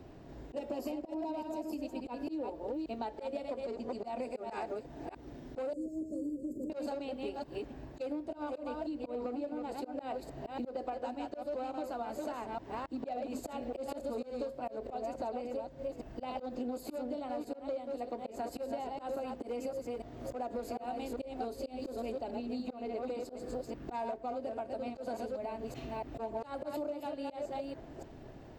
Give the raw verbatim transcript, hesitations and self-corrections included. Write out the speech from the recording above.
representa un avance significativo en materia de competitividad regional. Podemos pedir que en un trabajo en equipo el Gobierno Nacional y los departamentos podamos avanzar y viabilizar esos proyectos, para lo cual se establece la contribución de la Nación mediante la compensación de la tasa de intereses por aproximadamente doscientos treinta mil millones de pesos, para lo cual los departamentos asegurarán con cargo a sus regalías ahí